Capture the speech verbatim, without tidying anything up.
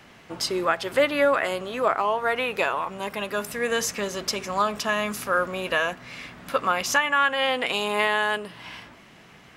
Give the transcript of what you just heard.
to watch a video and you are all ready to go. I'm not going to go through this because it takes a long time for me to put my sign on in, and